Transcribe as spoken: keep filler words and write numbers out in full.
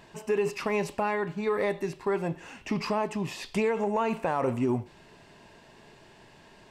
that has transpired here at this prison to try to scare the life out of you.